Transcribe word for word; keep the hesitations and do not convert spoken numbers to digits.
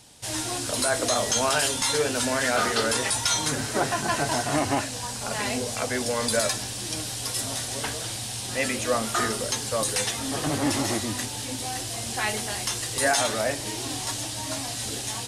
Come back about one, two in the morning, I'll be ready. I'll, be, I'll be warmed up. Maybe drunk too, but it's all good. Try to tonight. Yeah, right.